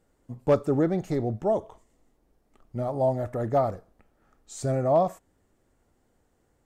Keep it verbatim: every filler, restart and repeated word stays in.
but the ribbon cable broke not long after I got it. Sent it off.